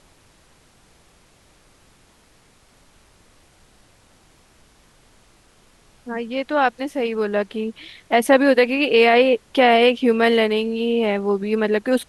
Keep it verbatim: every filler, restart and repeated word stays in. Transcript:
हाँ, ये तो आपने सही बोला कि ऐसा भी होता है कि एआई क्या है, एक ह्यूमन लर्निंग ही है वो भी, मतलब कि उस